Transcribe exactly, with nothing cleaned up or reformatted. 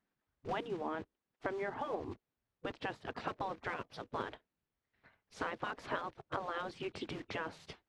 when you want, from your home, with just a couple of drops of blood. Cyphox Health allows you to do just